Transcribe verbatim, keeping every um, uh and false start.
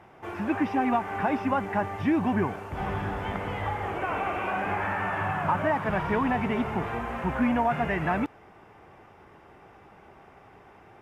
続く試合は開始わずかじゅうごびょう。鮮やかな背負い投げで一歩、得意の技で波